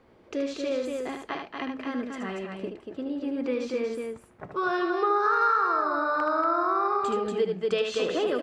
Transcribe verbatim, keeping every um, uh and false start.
Dishes. I, I, I'm kind of tired. Can, can you do the dishes? But Mom! Do the, the dishes. Okay,